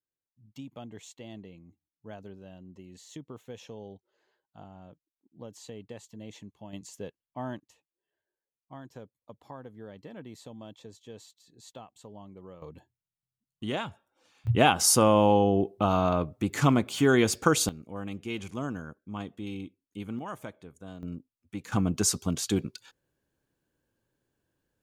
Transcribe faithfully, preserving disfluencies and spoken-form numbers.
deep understanding rather than these superficial, uh, let's say, destination points that aren't aren't a, a part of your identity so much as just stops along the road. Yeah. Yeah. So uh, become a curious person or an engaged learner might be even more effective than become a disciplined student.